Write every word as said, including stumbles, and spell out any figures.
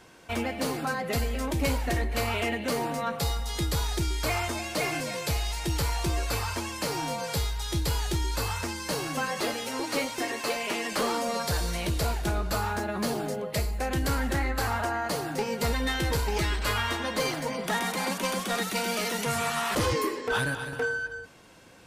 And तू बाजरियों खेतर खेड़ दो बाजरियों खेतर खेड़ दो तने तो खबर हूँ ट्रैक्टर नो ड्राइवर डीजल ना रुपया आन दे उधारे खेतर खेड़ दो।